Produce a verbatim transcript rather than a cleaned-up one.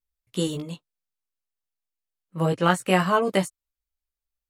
kiinni. Voit laskea halutessa